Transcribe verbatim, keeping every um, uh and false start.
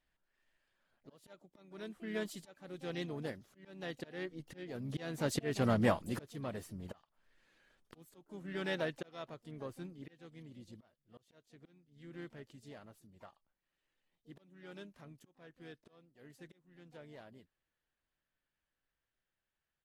러시아 국방부는 훈련 시작 하루 전인 오늘 훈련 날짜를 이틀 연기한 사실을 전하며 이같이 말했습니다. 보스토크 훈련의 날짜가 바뀐 것은 이례적인 일이지만 러시아 측은 이유를 밝히지 않았습니다. 이번 훈련은 당초 발표했던 열세 개 훈련장이 아닌